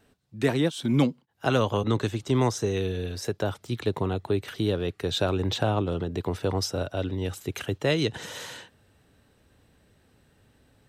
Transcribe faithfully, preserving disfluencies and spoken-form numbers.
derrière ce nom? Alors, donc effectivement, c'est cet article qu'on a coécrit avec Charlène Charles, maître des conférences à, à l'Université Créteil.